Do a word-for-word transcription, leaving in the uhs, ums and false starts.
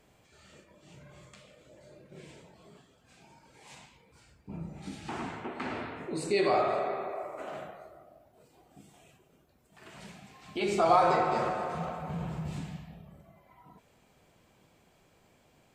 उसके बाद एक सवाल देखते हैं।